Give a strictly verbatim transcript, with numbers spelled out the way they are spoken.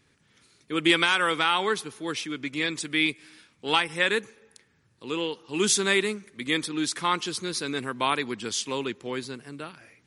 It would be a matter of hours before she would begin to be lightheaded, a little hallucinating, begin to lose consciousness, and then her body would just slowly poison and die.